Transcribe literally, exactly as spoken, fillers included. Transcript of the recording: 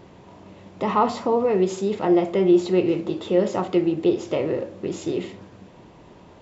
The household will receive a letter this week with details of the rebates they will receive